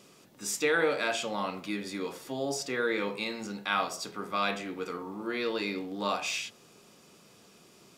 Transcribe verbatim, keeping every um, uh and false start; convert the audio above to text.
The stereo echelon gives you a full stereo ins and outs to provide you with a really lush